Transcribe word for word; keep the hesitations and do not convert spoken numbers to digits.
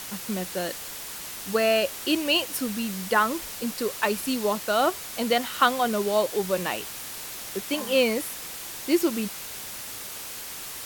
method, where inmates will be dunked into icy water and then hung on a wall overnight. The thing is, this will be